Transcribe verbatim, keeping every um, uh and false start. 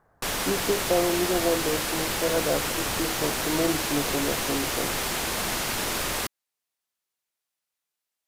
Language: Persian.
این که قانونی رو من بهتون چقدر افسوس میخواد که نمیتونه کمک کنه.